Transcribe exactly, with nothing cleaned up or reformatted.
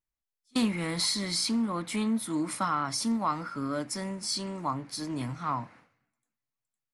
建元是新罗君主法兴王和真兴王之年号。